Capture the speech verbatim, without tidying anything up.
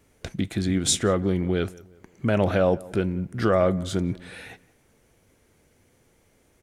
because he was struggling with mental health and drugs, and